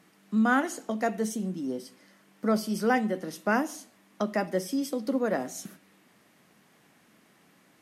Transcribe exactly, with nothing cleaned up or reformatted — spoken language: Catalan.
Març, al cap de cinc dies, però si és l'any de traspàs, al cap de sis el trobaràs.